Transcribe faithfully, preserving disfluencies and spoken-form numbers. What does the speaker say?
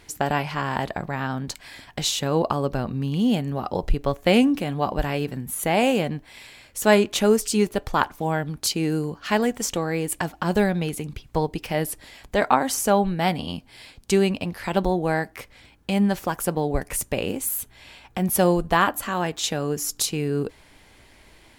that I had around a show all about me and what will people think and what would I even say. And so I chose to use the platform to highlight the stories of other amazing people, because there are so many doing incredible work in the flexible workspace. And so that's how I chose to